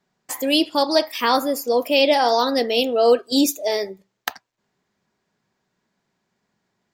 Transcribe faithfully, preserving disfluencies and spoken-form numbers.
It has three public houses located along the main road east end.